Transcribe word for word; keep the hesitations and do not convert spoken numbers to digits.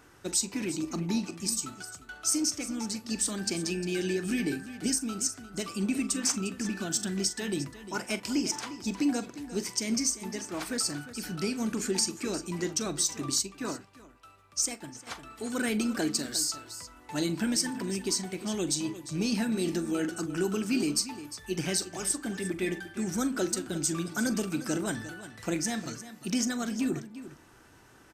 Cybersecurity a big issue. Since technology keeps on changing nearly every day, this means that individuals need to be constantly studying or at least keeping up with changes in their profession if they want to feel secure in their jobs to be secure. Second, overriding cultures. While information communication technology may have made the world a global village, it has also contributed to one culture consuming another weaker one. For example, it is now argued